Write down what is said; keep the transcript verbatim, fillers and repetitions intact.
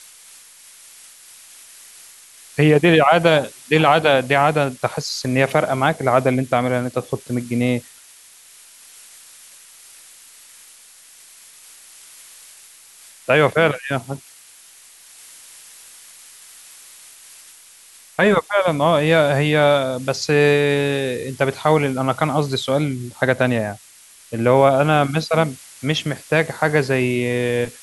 هي دي العاده دي العاده دي عاده انت حاسس ان هي فارقه معاك، العاده اللي انت عاملها ان انت تحط مية جنيه؟ ايوه فعلا يا ايوه فعلا. اه هي هي بس آه، انت بتحاول، انا كان قصدي السؤال حاجه تانية يعني، اللي هو انا مثلا مش محتاج حاجه زي